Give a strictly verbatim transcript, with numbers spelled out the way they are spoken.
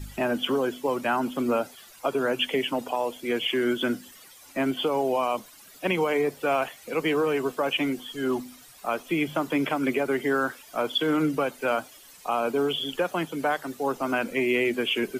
and it's really slowed down some of the other educational policy issues. And and so uh, anyway, it's uh, it'll be really refreshing to uh, see something come together here uh, soon. But uh, uh, there was definitely some back and forth on that A E A this,